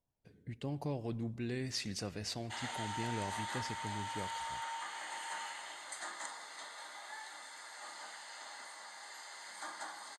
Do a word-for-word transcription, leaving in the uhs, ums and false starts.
eût encore redoublé s'ils avaient senti combien leur vitesse était médiocre.